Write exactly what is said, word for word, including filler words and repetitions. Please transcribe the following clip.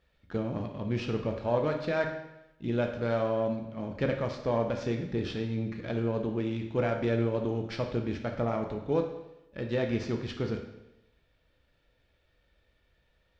A, a műsorokat hallgatják, illetve a, a kerekasztal beszélgetéseink, előadói, korábbi előadók, stb. Is megtalálhatók ott. Egy egész jó kis között.